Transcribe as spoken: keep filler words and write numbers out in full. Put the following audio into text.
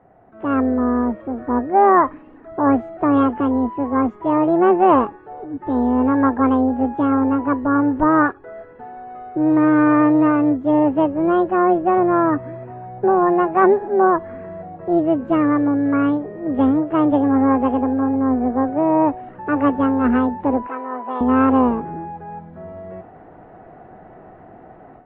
じゃあもうすごくおしとやかに過ごしておりますっていうのも、これいずちゃんお腹ポンポン。まあなんちゅう切ない顔しとるの。もうお腹もういずちゃんはもう前前回の時もそうだけど、ものすごく赤ちゃんが入っとる可能性がある。